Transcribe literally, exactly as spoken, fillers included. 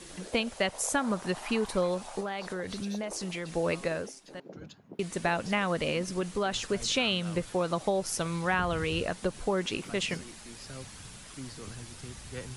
think that some of the futile, laggard messenger boy ghost that reads about nowadays would blush with shame before the wholesome raillery of the porgy fisherman. Please don't hesitate to get in